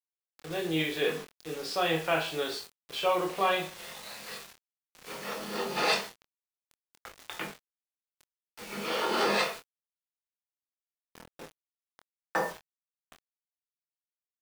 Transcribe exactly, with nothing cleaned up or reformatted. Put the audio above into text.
and then use it in the same fashion as the shoulder plane.